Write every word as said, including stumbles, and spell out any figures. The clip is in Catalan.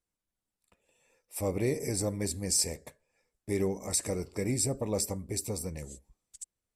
Febrer és el mes més sec, però es caracteritza per les tempestes de neu.